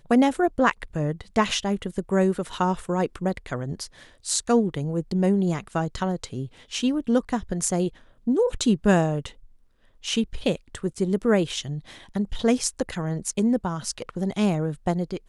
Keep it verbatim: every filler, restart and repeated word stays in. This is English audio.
Whenever a blackbird dashed out of the grove of half-ripe red currants, scolding with demoniac vitality, she would look up and say, "Naughty bird!" She picked with deliberation and placed the currants in the basket with an air of benedict